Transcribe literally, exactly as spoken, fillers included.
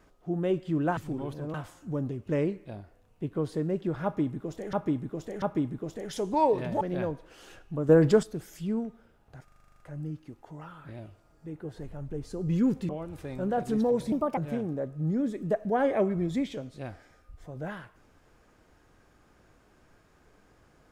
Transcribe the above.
who make you laugh, and laugh when they play, yeah. because they make you happy, because they're happy, because they're happy, because they're so good, yeah, many yeah. notes. But there are just a few that can make you cry, yeah. because they can play so beautiful. And that's the most important yeah. thing, that music, that why are we musicians? Yeah. For that.